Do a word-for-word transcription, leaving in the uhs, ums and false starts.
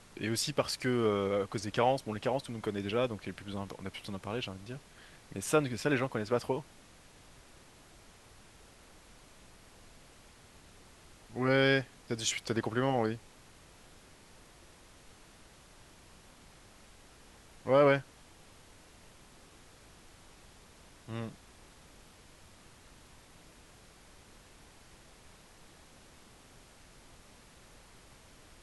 Et aussi parce que, euh, à cause des carences, bon, les carences, tout le monde connaît déjà, donc il y a plus besoin, on n'a plus besoin d'en parler, j'ai envie de dire. Mais ça, ça, les gens connaissent pas trop. Ouais, t'as des, t'as des compléments, oui. Ouais, ouais. Hmm.